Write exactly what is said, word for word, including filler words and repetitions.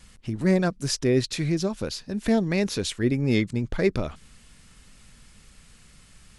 He ran up the stairs to his office and found Mansus reading the evening paper.